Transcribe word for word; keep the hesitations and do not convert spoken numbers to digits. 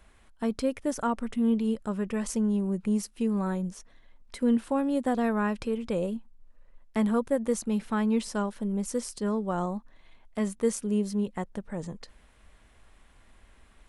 I take this opportunity of addressing you with these few lines to inform you that I arrived here today, and hope that this may find yourself and Missus Still well, as this leaves me at the present.